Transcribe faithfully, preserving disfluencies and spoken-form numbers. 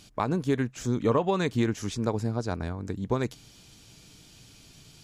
많은 기회를 주 여러 번의 기회를 주신다고 생각하지 않아요. 근데 이번에 기...